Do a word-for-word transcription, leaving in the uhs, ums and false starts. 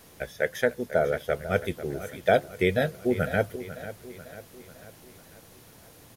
Les obres executades amb meticulositat tenen una anatomia.